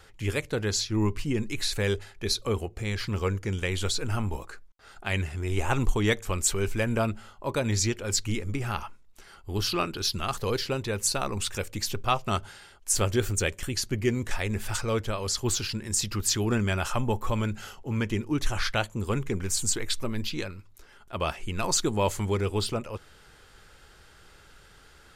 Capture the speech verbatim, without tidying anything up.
Direktor des European X-FEL, des Europäischen Röntgenlasers in Hamburg. Ein Milliardenprojekt von zwölf Ländern, organisiert als GmbH. Russland ist nach Deutschland der zahlungskräftigste Partner. Zwar dürfen seit Kriegsbeginn keine Fachleute aus russischen Institutionen mehr nach Hamburg kommen, um mit den ultrastarken Röntgenblitzen zu experimentieren. Aber hinausgeworfen wurde Russland aus